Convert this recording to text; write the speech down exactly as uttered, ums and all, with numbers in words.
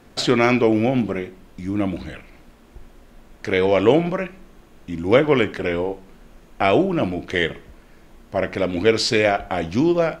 Creando a un hombre y una mujer. Creó al hombre y luego le creó a una mujer para que la mujer sea ayuda